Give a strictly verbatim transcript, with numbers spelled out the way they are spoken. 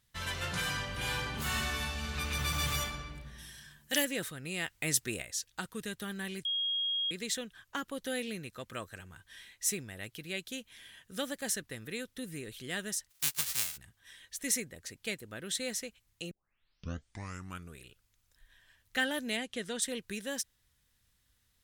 Ραδιοφωνία ες μπι ες. Ακούτε το αναλυτικό ειδήσεων από το ελληνικό πρόγραμμα. Σήμερα Κυριακή δώδεκα Σεπτεμβρίου του δύο χιλιάδες είκοσι ένα. Στη σύνταξη και την παρουσίαση είναι ο Εμμανουήλ. Καλά νέα και δώσει ελπίδα